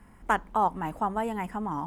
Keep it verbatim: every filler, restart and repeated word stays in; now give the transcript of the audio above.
ตัดออกหมายความว่ายังไงคะหมอ